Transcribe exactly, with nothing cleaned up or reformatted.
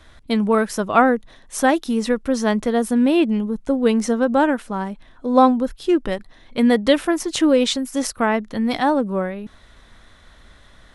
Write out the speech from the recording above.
In works of art, Psyche is represented as a maiden with the wings of a butterfly, along with Cupid, in the different situations described in the allegory.